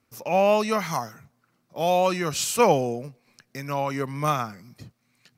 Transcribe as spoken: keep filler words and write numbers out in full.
with all your heart, all your soul, and all your mind.